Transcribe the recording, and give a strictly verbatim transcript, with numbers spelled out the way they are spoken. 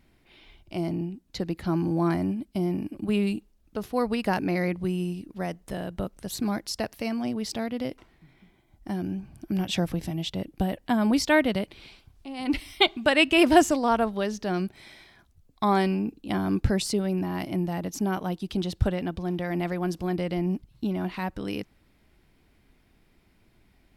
and to become one. And we, before we got married, we read the book, The Smart Step Family. We started it. Um, I'm not sure if we finished it, but um, we started it. And but it gave us a lot of wisdom on um, pursuing that, and that it's not like you can just put it in a blender and everyone's blended and, you know, happily.